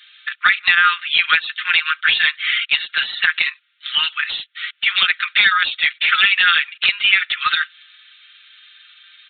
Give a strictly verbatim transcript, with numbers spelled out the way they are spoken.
Right now, the U S at twenty-one percent is the second lowest. If you want to compare us to China and India, to other